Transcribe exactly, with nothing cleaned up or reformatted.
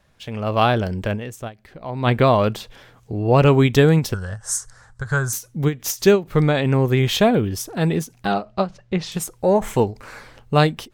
watching Love Island, and it's like, oh my god, what are we doing to this? Because we're still promoting all these shows, and it's uh, it's just awful. Like,